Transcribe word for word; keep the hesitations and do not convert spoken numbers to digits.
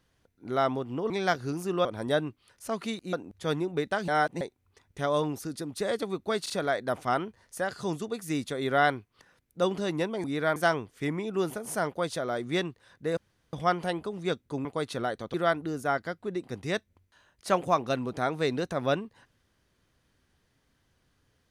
là một nỗ lực lạc hướng dư luận hạt nhân sau khi Iran cho những bế tắc. Theo ông, sự chậm trễ trong việc quay trở lại đàm phán sẽ không giúp ích gì cho Iran. Đồng thời nhấn mạnh Iran rằng phía Mỹ luôn sẵn sàng quay trở lại Viên để hoàn thành công việc cùng quay trở lại thỏa thuận. Iran đưa ra các quyết định cần thiết. Trong khoảng gần một tháng về nước tham vấn,